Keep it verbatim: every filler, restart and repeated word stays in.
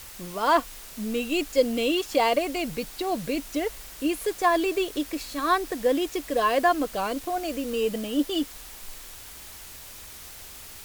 वाह्! मिगी चेन्नई शैह्रे दे बिच्चो बिच्च इस चाल्ली दी इक शांत ग'ली च कराए दा मकान थ्होने दी मेद नेईं ही।